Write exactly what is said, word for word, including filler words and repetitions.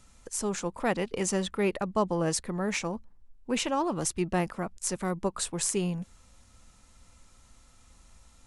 Social credit is as great a bubble as commercial. We should all of us be bankrupts if our books were seen.